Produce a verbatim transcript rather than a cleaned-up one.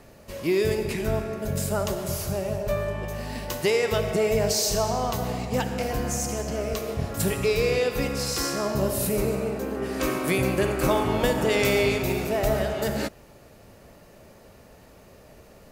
Ju en kropp men fan själv. Det var det jag sa. Jag älskar dig för evigt som var fel. Vinden kom med dig min vän.